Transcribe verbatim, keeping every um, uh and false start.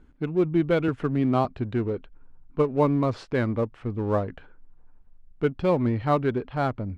It would be better for me not to do it, but one must stand up for the right. But tell me, how did it happen?